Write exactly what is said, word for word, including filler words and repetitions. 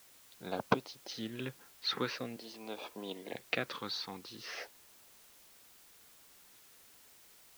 La Petite Île, soixante-dix-neuf mille quatre cent dix.